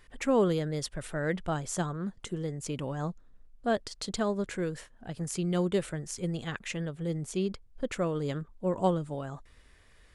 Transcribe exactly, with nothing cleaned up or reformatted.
Petroleum is preferred by some to linseed oil, but to tell the truth, I can see no difference in the action of linseed, petroleum, or olive oil.